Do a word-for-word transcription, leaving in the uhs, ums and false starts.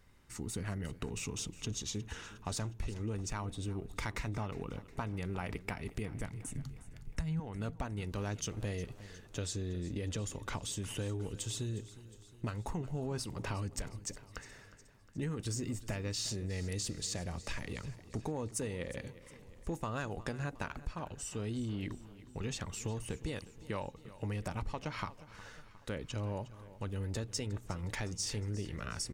所以他没有多说什么，就只是好像评论一下，或者是我他看到了我的半年来的改变这样子。但因为我那半年都在准备就是研究所考试，所以我就是蛮困惑为什么他会这样讲，因为我就是一直待在室内，没什么晒到太阳。不过这也不妨碍我跟他打炮，所以我就想说随便，有我们有打到炮就好。对，就我们就进房开始清理嘛，什